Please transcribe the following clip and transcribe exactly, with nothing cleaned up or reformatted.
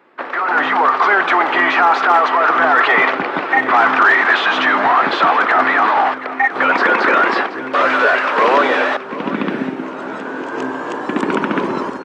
Gunner, you are cleared to engage hostiles by the barricade. five three, this is two one. Solid copy on all. Guns, guns, guns. Roger that. Rolling in.